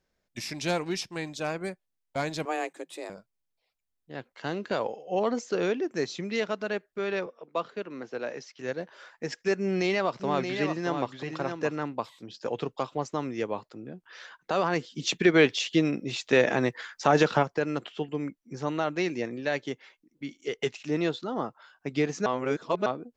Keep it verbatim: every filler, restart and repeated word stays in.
Düşünceler uyuşmayınca abi bence baya kötü yani. Ya kanka o- orası öyle de şimdiye kadar hep böyle bakıyorum mesela eskilere. Eskilerin neyine baktım abi? Neyine baktım Güzelliğinden abi? baktım, Güzelliğinden baktım. karakterinden baktım işte. Oturup kalkmasına mı diye baktım diyor. Tabii hani hiçbiri böyle çirkin işte hani sadece karakterine tutulduğum insanlar değildi yani illa ki bir e- etkileniyorsun ama gerisine abi.